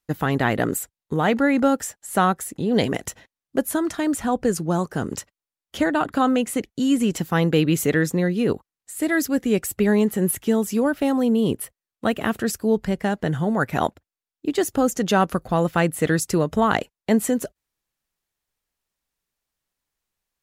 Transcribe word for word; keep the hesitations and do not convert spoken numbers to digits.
to find items, library books, socks, you name it. But sometimes help is welcomed. Care dot com makes it easy to find babysitters near you. Sitters with the experience and skills your family needs, like after-school pickup and homework help. You just post a job for qualified sitters to apply. And since